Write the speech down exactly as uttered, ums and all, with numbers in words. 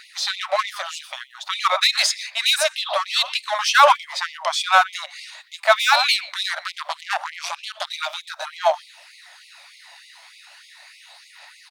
Sergio Mori filosofando. Innanzitutto io ti conoscevo perché mi sei appassionati di cavalli, poi io ripeto, io sono io di la vita del mio